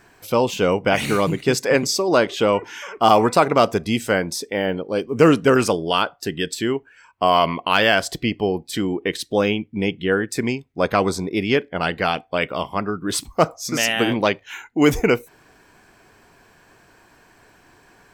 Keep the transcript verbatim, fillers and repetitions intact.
Fell Show back here on the Kist and Solak Show. Uh, we're talking about the defense, and like there's there's a lot to get to. Um, I asked people to explain Nate Gerry to me like I was an idiot, and I got like a hundred responses, Man. But in, like within a.